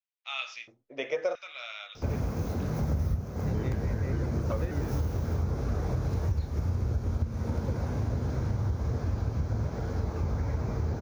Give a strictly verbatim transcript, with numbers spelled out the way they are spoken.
Ah, sí. ¿De qué trata la, la serie? Eh, eh, ella se sobrevive.